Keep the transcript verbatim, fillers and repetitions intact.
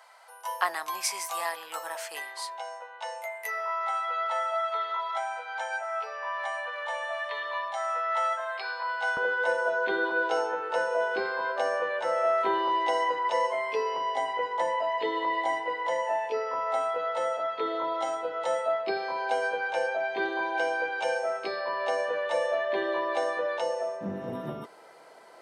Αναμνήσεις δια αλληλογραφίας.